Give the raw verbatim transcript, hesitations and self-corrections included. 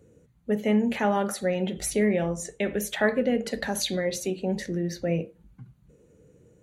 Within Kellogg's range of cereals, it was targeted to customers seeking to lose weight.